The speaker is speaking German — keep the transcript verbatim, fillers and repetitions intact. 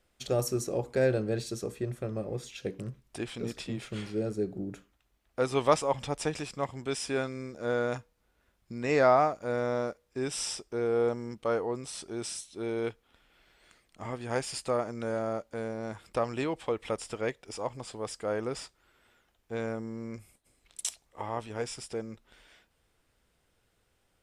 Straße ist auch geil, dann werde ich das auf jeden Fall mal auschecken. Das klingt Definitiv. schon sehr, sehr gut. Also was auch tatsächlich noch ein bisschen äh, näher äh, ist ähm, bei uns ist, äh, ah, wie heißt es da in der, äh, da am Leopoldplatz direkt, ist auch noch sowas Geiles. Ähm, ah, wie heißt es denn?